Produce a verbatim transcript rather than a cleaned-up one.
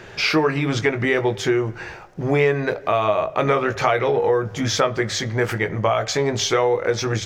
Sure, he was going to be able to win uh, another title or do something significant in boxing, and so as a result,